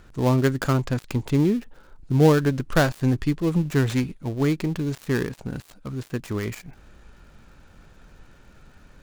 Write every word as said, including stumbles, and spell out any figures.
The longer the contest continued, the more did the press and the people of New Jersey awaken to the seriousness of the situation.